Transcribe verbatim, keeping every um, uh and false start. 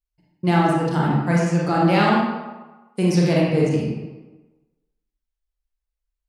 Now is the time. Prices have gone down. Things are getting busy.